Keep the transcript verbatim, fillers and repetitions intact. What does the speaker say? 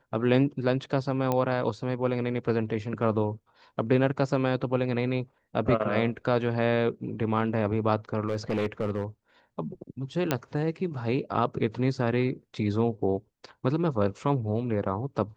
अब lunch lunch का समय हो रहा है, उस समय बोलेंगे नहीं नहीं प्रेजेंटेशन कर दो। अब डिनर का समय है तो बोलेंगे नहीं नहीं अभी हाँ। क्लाइंट का जो है डिमांड है, अभी बात कर लो, एस्केलेट कर दो। अब मुझे लगता है कि भाई आप इतनी सारी चीज़ों को, मतलब मैं वर्क फ्रॉम होम ले रहा हूँ तब